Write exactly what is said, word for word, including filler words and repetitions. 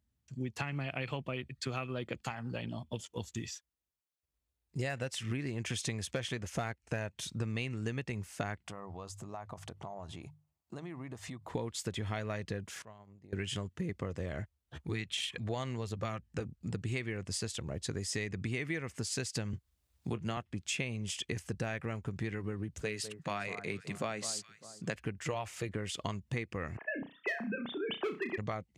with time, I, I hope I to have like a timeline of, of this. Yeah, that's really interesting, especially the fact that the main limiting factor was the lack of technology. Let me read a few quotes that you highlighted from the original paper there, which one was about the, the behavior of the system, right? So they say the behavior of the system would not be changed if the diagram computer were replaced by a device that could draw figures on paper. About